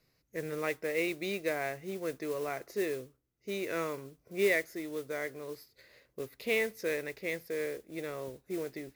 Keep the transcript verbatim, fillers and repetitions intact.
And then like the A B guy, he went through a lot too. He um he actually was diagnosed with cancer, and the cancer, you know, he went through